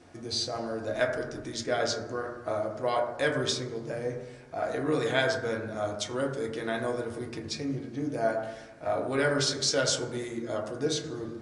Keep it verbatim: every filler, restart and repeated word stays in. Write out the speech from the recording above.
This summer, the effort that these guys have br uh, brought every single day, uh, it really has been uh, terrific, and I know that if we continue to do that, uh, whatever success will be uh, for this group